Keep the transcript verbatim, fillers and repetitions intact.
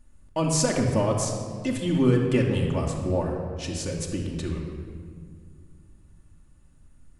On second thoughts, if you would get me a glass of water, she said, speaking to him.